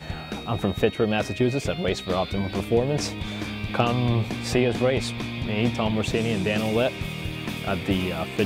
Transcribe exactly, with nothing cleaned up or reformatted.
I'm from Fitchburg, Massachusetts at Race for Optimum Performance. Come see us race, me, Tom Orsini, and Dan Ouellette at the uh,